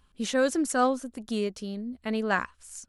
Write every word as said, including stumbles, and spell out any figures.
He shows himself at the guillotine, and he laughs.